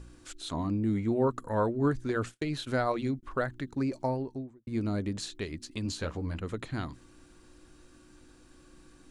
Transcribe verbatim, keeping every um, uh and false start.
on New York are worth their face value practically all over the United States in settlement of account.